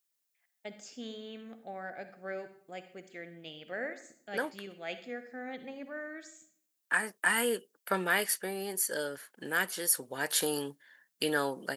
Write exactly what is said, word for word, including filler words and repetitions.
A team or a group, like, with your neighbors? Like, do Nope. you like your current neighbors? I I from my experience of not just watching, you know, like